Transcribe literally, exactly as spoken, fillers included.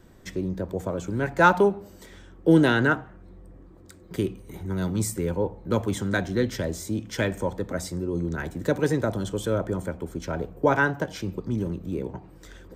che l'Inter può fare sul mercato. Onana, che non è un mistero, dopo i sondaggi del Chelsea c'è il forte pressing dello United, che ha presentato nel scorso anno la prima offerta ufficiale, quarantacinque milioni di euro.